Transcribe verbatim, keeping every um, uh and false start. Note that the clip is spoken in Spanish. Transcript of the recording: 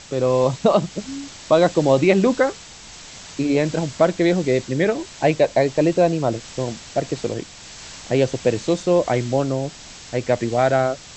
pero pagas como diez lucas y entras a un parque viejo que primero hay, ca- hay caleta de animales, son parques zoológicos. Hay osos perezosos, hay monos, hay capibaras,